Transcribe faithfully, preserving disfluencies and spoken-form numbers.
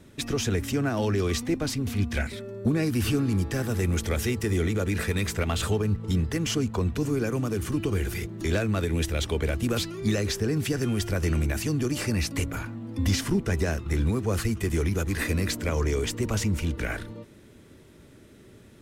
Nuestro selecciona Oleoestepa sin filtrar, una edición limitada de nuestro aceite de oliva virgen extra más joven, intenso y con todo el aroma del fruto verde, el alma de nuestras cooperativas y la excelencia de nuestra denominación de origen Estepa. Disfruta ya del nuevo aceite de oliva virgen extra Oleoestepa sin filtrar.